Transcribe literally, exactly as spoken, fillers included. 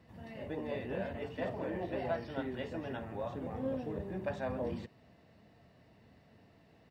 Passaven